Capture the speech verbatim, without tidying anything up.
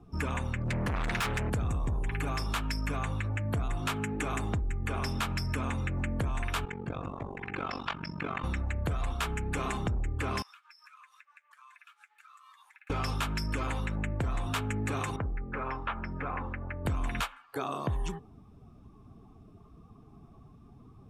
Go, go, go, go, go, go, go, go, go, go, go, go, go, go, go, go, go, go, go, go, go, go. You